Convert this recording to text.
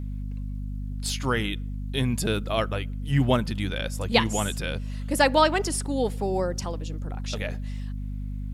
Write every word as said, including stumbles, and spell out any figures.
straight into art, like you wanted to do this, like yes. you wanted to. Because I well, I went to school for television production. Okay.